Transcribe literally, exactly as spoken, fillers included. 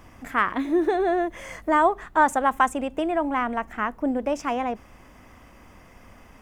ค่ะ แล้วเอ่อสำหรับ Facility ในโรงแรมล่ะคะคุณนุชได้ใช้อะไร